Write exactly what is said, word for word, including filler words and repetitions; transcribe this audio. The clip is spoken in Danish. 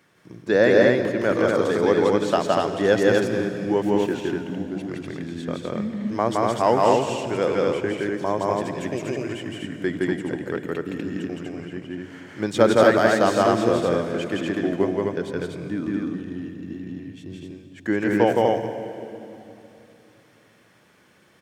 Det er ikke primært også, der laver det også sammen. Det er sådan en uofficielt du, hvis man skal sige sådan. Meget meget house-inspireret musik, meget meget elektronisk musik, begge to kan de godt lide elektronisk musik. Men så er det så ikke sammen, så forskellige grupper, altså sådan livet i sin skønne form.